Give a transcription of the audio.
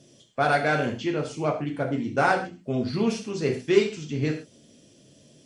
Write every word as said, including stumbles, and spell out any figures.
para garantir a sua aplicabilidade com justos efeitos de